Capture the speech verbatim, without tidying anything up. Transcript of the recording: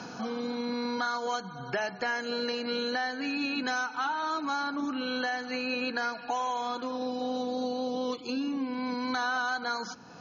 مودة للذين آمنوا الذين قالوا إنا نصارى